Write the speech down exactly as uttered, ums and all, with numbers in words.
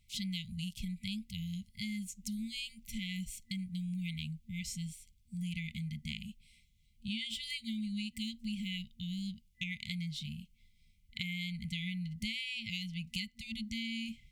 option that we can think of is doing tasks in the morning versus later in the day. Usually when we wake up, we have all our energy. And during the day, as we get through the day,